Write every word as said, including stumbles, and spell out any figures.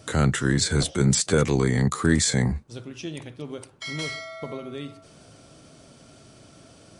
countries has been steadily increasing.